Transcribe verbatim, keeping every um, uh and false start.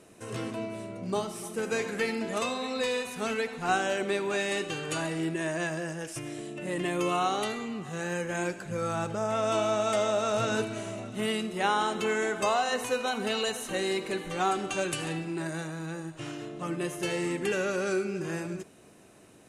Måste väl grindhållis har require me with the rainess in a one her club in the other voice of an hillis hekel prankelenne on the stable